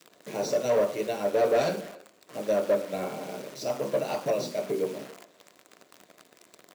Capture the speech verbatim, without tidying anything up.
hasanah wa qina adzaban adzaban nar. Sampun pada apal sakabeh mah.